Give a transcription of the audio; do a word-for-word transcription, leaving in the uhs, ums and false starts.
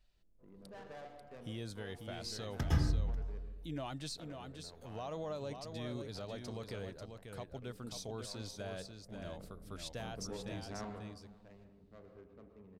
He is very fast. So, so, you know, I'm just, you know, I'm just, a lot of what I like to do is I like to look at a, a couple different sources that, you know, for, for stats and things.